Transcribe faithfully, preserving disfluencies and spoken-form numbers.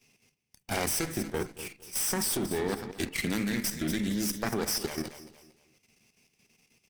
À cette époque, Saint-Sever est une annexe de l'église paroissiale.